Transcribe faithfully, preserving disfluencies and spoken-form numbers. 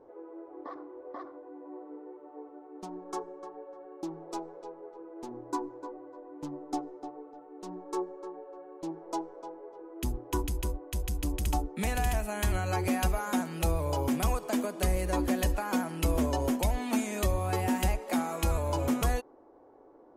Mira esa nena la que bajando, me gusta el cotejito que le está dando.